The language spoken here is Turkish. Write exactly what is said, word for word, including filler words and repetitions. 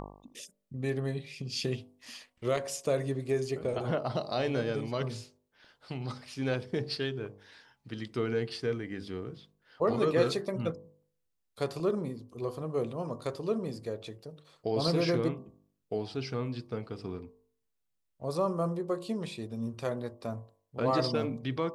Bir şey rockstar gibi gezecek adam. Aynen Adam yani değil mi? Max Max yine şeyle birlikte oynayan kişilerle geziyorlar. Bu arada Bu arada gerçekten hı, kat- katılır mıyız? Lafını böldüm ama katılır mıyız gerçekten? Bana olsa şu böyle bir an olsa şu an cidden katılırım. o zaman ben bir bakayım bir şeyden internetten Bence var mı? sen bir bak.